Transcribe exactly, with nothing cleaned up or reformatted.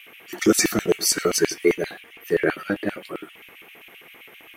They classify themselves as either Theravada or